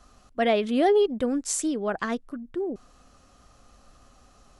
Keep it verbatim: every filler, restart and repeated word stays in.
but I really don't see what I could do.